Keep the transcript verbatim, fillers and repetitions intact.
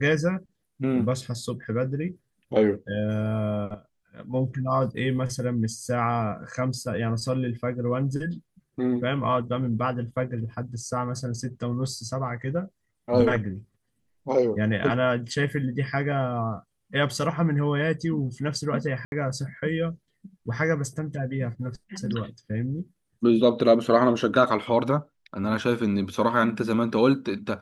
اجازه امم. وبصحى الصبح بدري. ايوه. آه، ممكن اقعد ايه مثلا من الساعه خمسة، يعني اصلي الفجر وانزل. امم. فاهم؟ اقعد بقى من بعد الفجر لحد الساعه مثلا ستة ونص سبعة كده ايوه. بجري. ايوه. يعني انا شايف ان دي حاجه هي بصراحه من هواياتي، وفي نفس الوقت هي حاجه صحيه وحاجه بستمتع بيها في نفس الوقت. فاهمني؟ بالظبط. لا بصراحه انا بشجعك على الحوار ده، ان انا شايف ان بصراحه يعني انت زي ما انت قلت، انت